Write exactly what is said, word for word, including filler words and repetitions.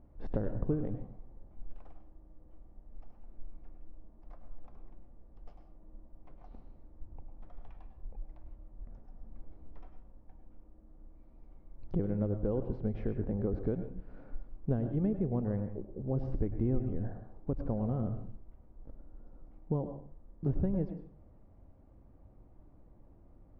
start including. Give it another build, just to make sure everything goes good. Now, you may be wondering, what's the big deal here? What's going on? Well, the thing is,